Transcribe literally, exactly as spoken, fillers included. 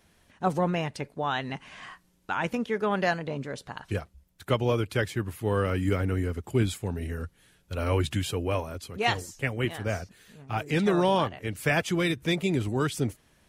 a romantic one, I think you're going down a dangerous path. Yeah. A couple other texts here before uh, you. I know you have a quiz for me here that I always do so well at, so I yes. can't, can't wait yes. for that. Uh, in the wrong. Infatuated thinking is worse than